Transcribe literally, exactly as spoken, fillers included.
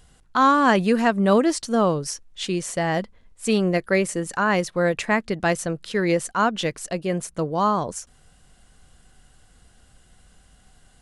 "Ah, you have noticed those," she said, seeing that Grace's eyes were attracted by some curious objects against the walls.